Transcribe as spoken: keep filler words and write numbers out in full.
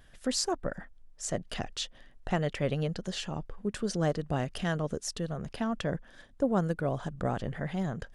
"For supper," said Ketch, penetrating into the shop, which was lighted by a candle that stood on the counter, the one the girl had brought in her hand.